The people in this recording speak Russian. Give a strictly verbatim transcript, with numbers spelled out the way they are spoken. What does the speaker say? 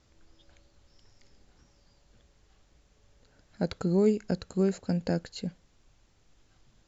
открой открой вконтакте